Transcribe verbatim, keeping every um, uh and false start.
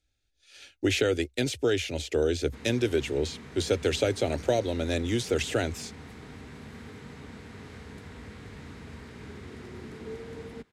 We share the inspirational stories of individuals who set their sights on a problem and then use their strengths